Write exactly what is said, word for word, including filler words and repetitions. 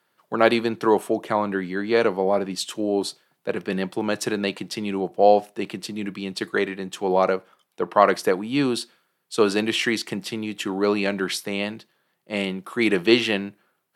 We're not even through a full calendar year yet of a lot of these tools that have been implemented, and they continue to evolve. They continue to be integrated into a lot of the products that we use. So as industries continue to really understand and create a vision